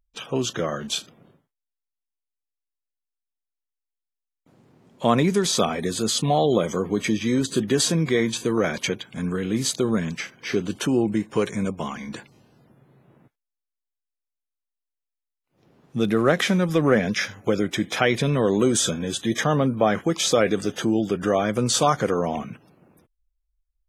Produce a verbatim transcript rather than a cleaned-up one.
hose guards. On either side is a small lever which is used to disengage the ratchet and release the wrench should the tool be put in a bind. The direction of the wrench, whether to tighten or loosen, is determined by which side of the tool the drive and socket are on.